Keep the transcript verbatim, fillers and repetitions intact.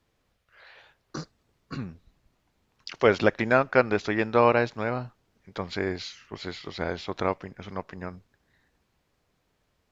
Pues la clínica donde estoy yendo ahora es nueva, entonces, pues es, o sea, es otra opinión, es una opinión.